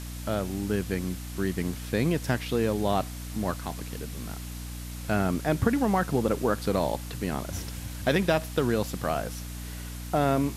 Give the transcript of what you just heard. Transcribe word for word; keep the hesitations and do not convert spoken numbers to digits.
a living, breathing thing. It's actually a lot more complicated than that. Um, and pretty remarkable that it works at all, to be honest. I think that's the real surprise. Um,